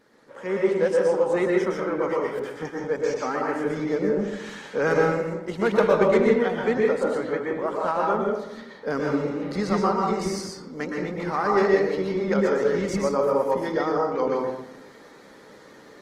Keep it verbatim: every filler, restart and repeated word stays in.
Predigt letzte Woche seelische Überschrift, wenn Steine fliegen. Ähm, ich möchte aber beginnen mit einem Bild, das ich euch mitgebracht habe. Ähm, dieser Mann hieß Menkenikaje Enkini, also er hieß, weil er vor vier Jahren, glaube